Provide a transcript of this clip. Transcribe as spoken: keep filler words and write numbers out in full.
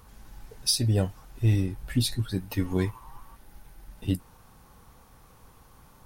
C'est bien ! Et, puisque vous êtes dévoué… et